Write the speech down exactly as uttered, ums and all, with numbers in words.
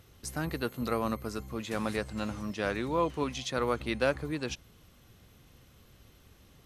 افغانستان کې د توندروانو په ضد پوځي عملیاتو نن هم جاري وو او پوځي چارواکي ادعا کوي د